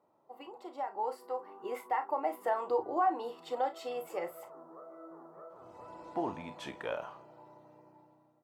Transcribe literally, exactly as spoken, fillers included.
vinte de agosto está começando o Amirte Notícias. Política.